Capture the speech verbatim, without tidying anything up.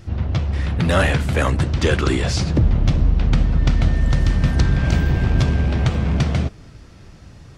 And I have found the deadliest.